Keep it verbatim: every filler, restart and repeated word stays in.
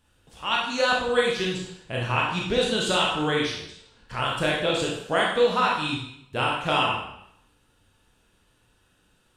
Hockey operations and hockey business operations. Contact us at fractal hockey dot com.